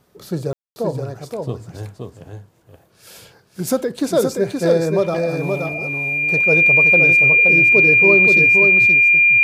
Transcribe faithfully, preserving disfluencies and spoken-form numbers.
数字じゃないかと思いました。そうですね。さて今朝ですね、まだまだ結果が出たばっかりですが、一方で エフオーエムシー ですね。